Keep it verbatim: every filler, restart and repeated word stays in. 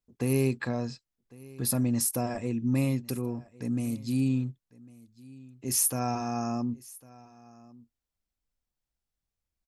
bibliotecas, pues también está el metro de Medellín, está